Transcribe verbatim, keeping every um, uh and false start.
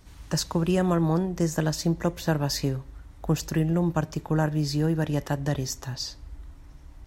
Descobríem el món des de la simple observació, construint-lo amb particular visió i varietat d'arestes.